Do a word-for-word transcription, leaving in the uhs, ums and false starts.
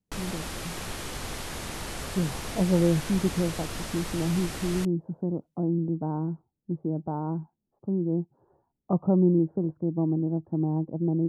Ja, altså vil jeg sige, det kan jo faktisk næsten være helt kedeligt i sig selv, og egentlig bare, nu siger jeg bare, stryge det, og komme ind i et fællesskab, hvor man netop kan mærke, at man